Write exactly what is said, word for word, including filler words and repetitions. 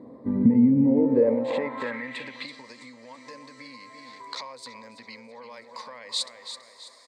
May you mold them and shape them into the people that you want them to be, causing them to be more like Christ.